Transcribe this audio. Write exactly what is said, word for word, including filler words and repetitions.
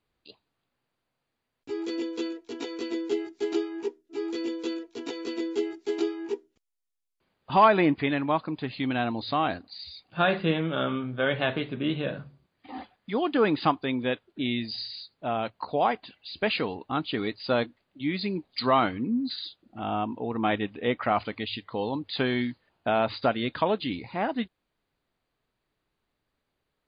Hi, Li and Pin, and welcome to Human Animal Science. Hi, Tim. I'm very happy to be here. You're doing something that is uh, quite special, aren't you? It's uh, using drones, um, automated aircraft, I guess you'd call them, to uh, study ecology. How did